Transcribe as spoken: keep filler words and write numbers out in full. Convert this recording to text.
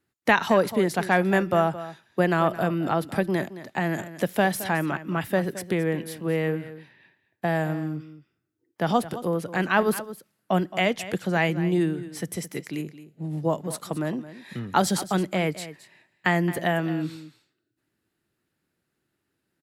that whole experience, like I remember when I um I was pregnant, and the first time, my first experience with um the hospitals, and I was on edge because I knew statistically what was common. Mm. I was just on edge, and um